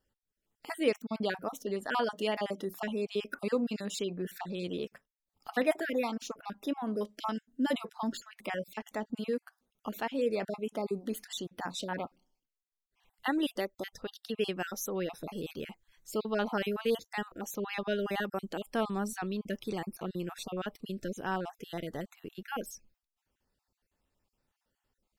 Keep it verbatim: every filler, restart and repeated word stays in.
Ezért mondják azt, hogy az állati eredetű fehérjék a jobb minőségű fehérjék. A vegetáriánusoknak kimondottan nagyobb hangsúlyt kell fektetniük a fehérje bevitelük biztosítására. Említetted, hogy kivéve a szója fehérje. Szóval, ha jól értem, a szója valójában tartalmazza mind a kilenc aminosavat, mint az állati eredetű, igaz?